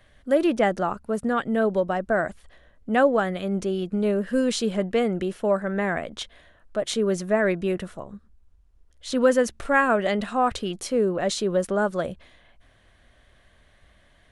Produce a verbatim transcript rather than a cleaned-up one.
Lady Dedlock was not noble by birth. No one, indeed, knew who she had been before her marriage, but she was very beautiful. She was as proud and haughty, too, as she was lovely,